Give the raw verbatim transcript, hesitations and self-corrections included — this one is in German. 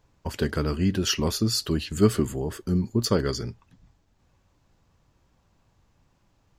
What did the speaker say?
Auf der Galerie des Schlosses durch Würfelwurf im Uhrzeigersinn.